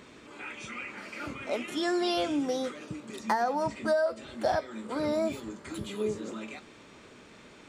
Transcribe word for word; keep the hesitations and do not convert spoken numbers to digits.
If you leave me, I will break up with you.